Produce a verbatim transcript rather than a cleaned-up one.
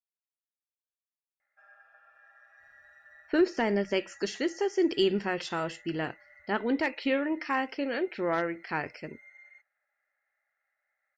Fünf seiner sechs Geschwister sind ebenfalls Schauspieler, darunter Kieran Culkin und Rory Culkin.